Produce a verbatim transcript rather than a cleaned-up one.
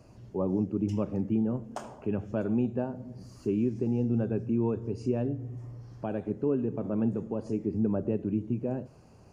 o algún turismo argentino que nos permita seguir teniendo un atractivo especial para que todo el departamento pueda seguir creciendo en materia turística.